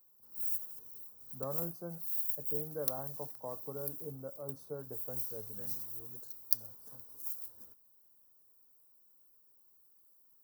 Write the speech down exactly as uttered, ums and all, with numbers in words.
Donaldson attained the rank of corporal in the Ulster Defence Regiment.